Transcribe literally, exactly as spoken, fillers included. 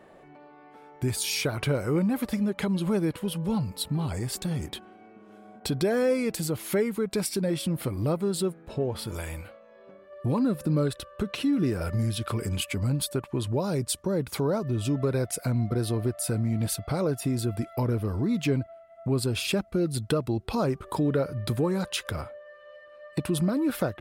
This chateau and everything that comes with it was once my estate. Today it is a favourite destination for lovers of porcelain. One of the most peculiar musical instruments that was widespread throughout the Zuberets and Brezovice municipalities of the Orava region was a shepherd's double pipe called a dvoyachka. It was manufactured